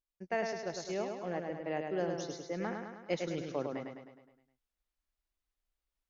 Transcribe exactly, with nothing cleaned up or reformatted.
Representa la situació on la temperatura d'un sistema és uniforme.